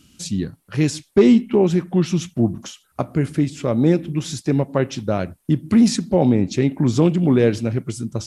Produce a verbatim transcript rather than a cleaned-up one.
respeito aos recursos públicos, aperfeiçoamento do sistema partidário e, principalmente, a inclusão de mulheres na representação